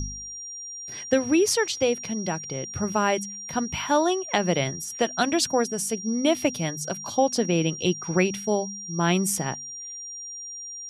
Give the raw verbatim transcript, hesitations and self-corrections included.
The research they've conducted provides compelling evidence that underscores the significance of cultivating a grateful mindset.